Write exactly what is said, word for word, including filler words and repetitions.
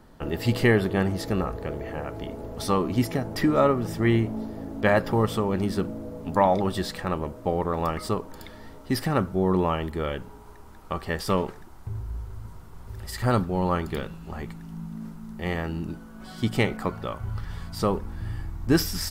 If he carries a gun, he's not gonna be happy. So he's got two out of the three, bad torso, and he's a brawl, which is kind of a borderline. So he's kind of borderline good. Okay, so he's kind of borderline good, like, and he can't cook though. So this is